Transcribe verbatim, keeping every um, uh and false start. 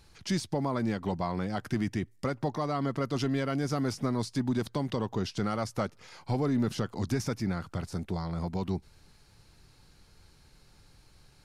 či spomalenia globálnej aktivity. Predpokladáme, pretože miera nezamestnanosti bude v tomto roku ešte narastať. Hovoríme však o desatinách percentuálneho bodu.